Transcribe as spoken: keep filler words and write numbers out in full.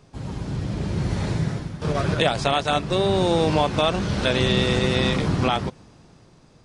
Ya, salah satu motor dari pelaku